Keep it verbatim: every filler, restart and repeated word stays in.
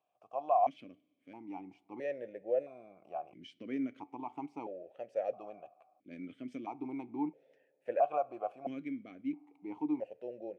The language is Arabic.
تطلع عشرة، فاهم؟ يعني مش طبيعي ان الاجوان، يعني مش طبيعي انك هتطلع خمسة وخمسة يعدوا منك، لان الخمسة اللي عدوا منك دول في الاغلب بيبقى في مهاجم بعديك بياخدهم يحطهم جول.